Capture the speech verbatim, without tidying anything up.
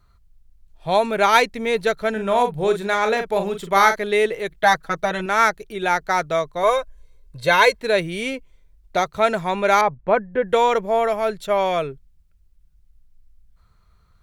हम रातिमे जखन नव भोजनालय पहुँचबाक लेल एकटा खतरनाक इलाका दऽ कऽ जाइत रही तखन हमरा बड्ड डर भऽ रहल छल।